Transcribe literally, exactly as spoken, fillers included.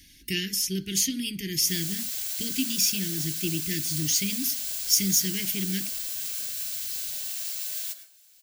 cas, la persona interessada pot iniciar les activitats docents sense haver firmat